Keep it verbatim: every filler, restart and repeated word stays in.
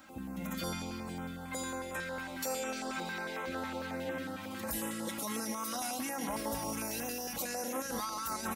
E come mani amore per le mani